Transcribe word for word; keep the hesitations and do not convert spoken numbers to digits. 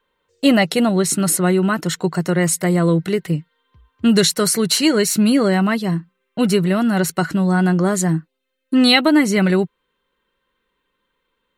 и накинулась на свою матушку, которая стояла у плиты. «Да что случилось, милая моя?» Удивленно распахнула она глаза. «Небо на землю